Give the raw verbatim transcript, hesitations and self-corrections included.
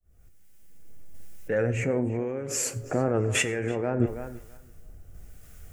The Last of Us, cara, não cheguei a jogar não.